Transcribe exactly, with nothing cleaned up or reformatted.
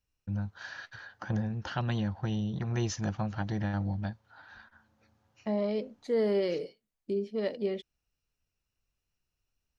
呢，可能他们也会用类似的方法对待我们。哎，这的确也是。